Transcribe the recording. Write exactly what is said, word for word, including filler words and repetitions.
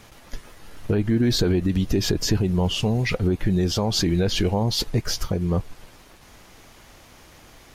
Régulus avait débité cette série de mensonges avec une aisance et une assurance extrêmes.